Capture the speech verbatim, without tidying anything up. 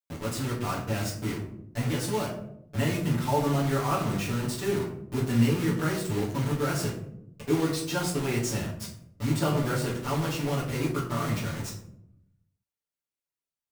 What's your podcast do? And guess what? Now you can call them on your auto insurance too, with the Name Your Price tool from Progressive. It works just the way it sounds. You tell Progressive how much you want to pay for car insurance,